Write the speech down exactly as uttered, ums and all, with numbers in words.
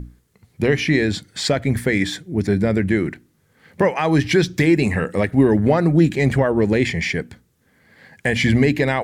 There she is, sucking face with another dude. Bro, I was just dating her. Like, we were one week into our relationship, and she's making out